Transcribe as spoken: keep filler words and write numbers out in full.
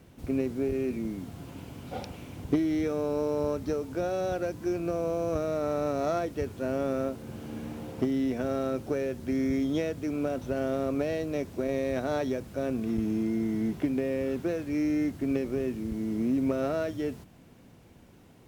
くねべるいよちょがらくのあいてさいはこえてにてまさめねこえはやかにくねべるくねべるまや